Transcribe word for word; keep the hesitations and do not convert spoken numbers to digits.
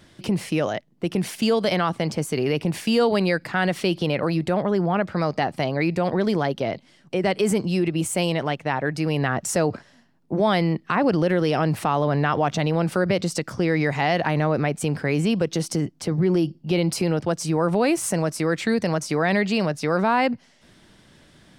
can feel it. They can feel the inauthenticity. They can feel when you're kind of faking it, or you don't really want to promote that thing, or you don't really like it. That isn't you to be saying it like that or doing that. So one, I would literally unfollow and not watch anyone for a bit just to clear your head. I know it might seem crazy, but just to to really get in tune with what's your voice and what's your truth and what's your energy and what's your vibe.